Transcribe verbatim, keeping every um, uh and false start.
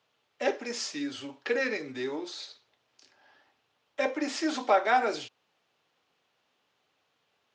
É preciso crer em Deus, é preciso pagar as